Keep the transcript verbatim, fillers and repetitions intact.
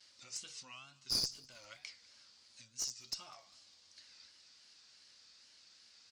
That's the front, this is the back, and this is the top.